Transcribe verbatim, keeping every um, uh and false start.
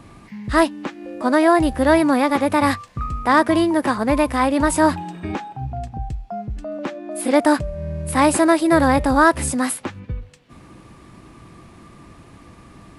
はい。このように黒いもやが出たら、ダークリングか骨で帰りましょう。すると、最初の火の炉へとワープします。